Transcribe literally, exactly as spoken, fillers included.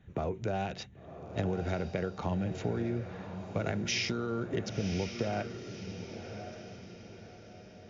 about that and would have had a better comment for you, but I'm sure it's been looked at.